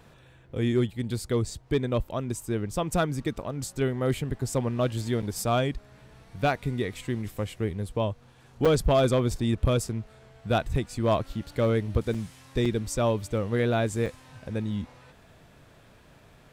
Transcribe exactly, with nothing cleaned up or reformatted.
Or you, or you can just go spinning off understeering. Sometimes you get the understeering motion because someone nudges you on the side. That can get extremely frustrating as well. Worst part is obviously the person that takes you out keeps going, but then they themselves don't realize it, and then you